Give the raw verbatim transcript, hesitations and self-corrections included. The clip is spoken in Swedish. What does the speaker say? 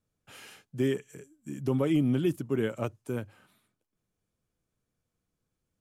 det, de var inne lite på det att